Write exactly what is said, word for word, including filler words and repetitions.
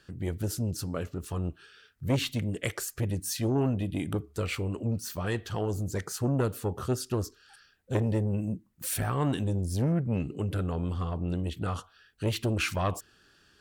Wir wissen zum Beispiel von wichtigen Expeditionen, die die Ägypter schon um zweitausendsechshundert vor Christus in den Fern, in den Süden unternommen haben, nämlich nach Richtung Schwarz.